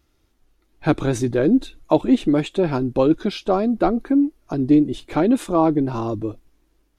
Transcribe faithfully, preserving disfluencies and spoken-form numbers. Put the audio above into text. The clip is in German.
Herr Präsident, auch ich möchte Herrn Bolkestein danken, an den ich keine Fragen habe.